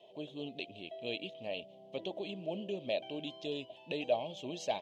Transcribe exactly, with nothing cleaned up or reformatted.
Quê hương Định Hỷ Cười ít ngày và tôi có ý muốn đưa mẹ tôi đi chơi đây đó xối xả